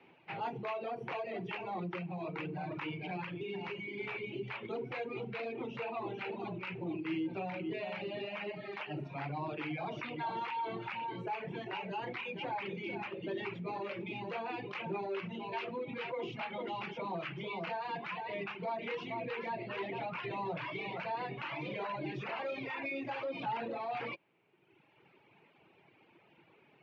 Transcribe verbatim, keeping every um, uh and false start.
از بالا سر جنازه ها رو تبریک کردی، تو سه روز به رو شهانت میخوندی تازه، از فراری آشنا صرف نظر میکردی، فلجبار میزد راضی نبود به کشتن و ناچار میزد، انگار یه شیر به گرده کفیار میزد، یادش رو نمیزد و سردار